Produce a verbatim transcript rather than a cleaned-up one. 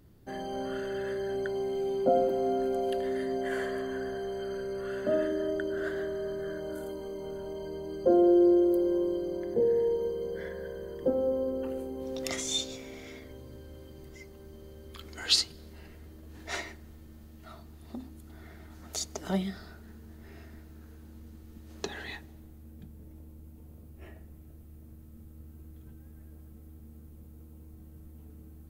Rien. De rien.